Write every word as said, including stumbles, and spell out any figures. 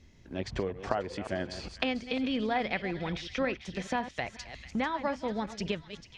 next to a privacy fence. And Indy led everyone straight to the suspect. Now Russell wants to give